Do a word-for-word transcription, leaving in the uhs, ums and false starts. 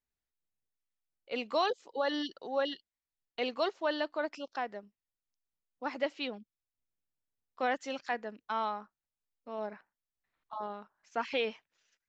الجولف وال وال الجولف ولا كرة القدم؟ واحدة فيهم. كرة القدم، اه. كورة. اه، صحيح.